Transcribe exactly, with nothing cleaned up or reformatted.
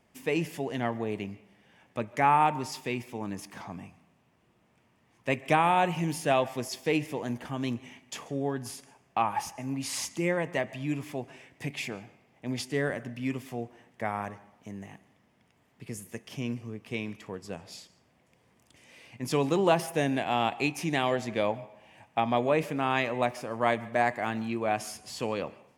faithful in our waiting, but God was faithful in his coming. That God himself was faithful in coming towards us. And we stare at that beautiful picture, and we stare at the beautiful God in that, because it's the King who came towards us. And so a little less than uh, eighteen hours ago, uh, my wife and I, Alexa, arrived back on U S soil.